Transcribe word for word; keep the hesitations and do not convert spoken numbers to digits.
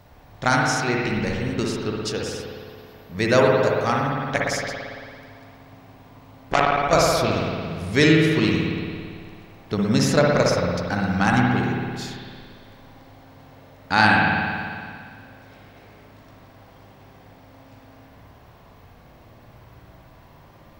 translating the Hindu scriptures without the context, purposefully, willfully, to misrepresent and manipulate, and